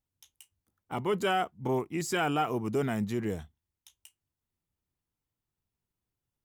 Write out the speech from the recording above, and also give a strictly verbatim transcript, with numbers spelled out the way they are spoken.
Abuja bụ isi ala obodo Nigeria.